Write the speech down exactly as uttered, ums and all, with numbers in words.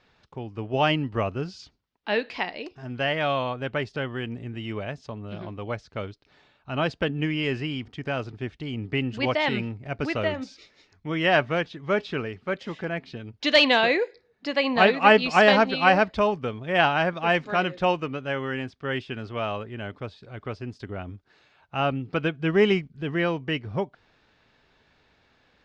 called the Wine Brothers. Okay. And they are they're based over in, in the U S on the mm-hmm. on the West Coast. And I spent New Year's Eve two thousand fifteen binge With watching them. episodes. With them. Well, yeah, virtu- virtually, virtual connection. Do they know? Do they know I, that I've, you spent I have, New I have told them. Yeah, I have. That's I've brilliant. kind of told them that they were an inspiration as well. You know, across across Instagram. Um, but the the really the real big hook